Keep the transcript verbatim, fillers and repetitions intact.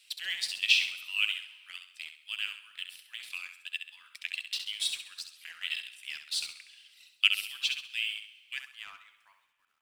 experienced an issue with audio around the one hour and forty-five minute mark that continues towards the very end of the episode. Unfortunately, with the audio problem,